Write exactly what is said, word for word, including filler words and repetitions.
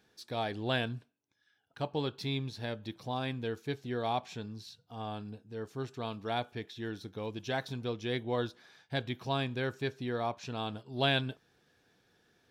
this guy, Len. A couple of teams have declined their fifth-year options on their first-round draft picks years ago. The Jacksonville Jaguars have declined their fifth-year option on Len.